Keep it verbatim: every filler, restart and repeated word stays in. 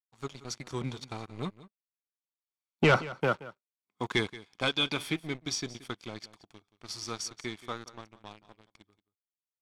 wirklich was gegründet haben, ne? Ja, ja, ja. Okay, da, da, da fehlt mir ein bisschen die Vergleichsgruppe, dass du sagst, okay, ich frage jetzt mal einen normalen Arbeitgeber.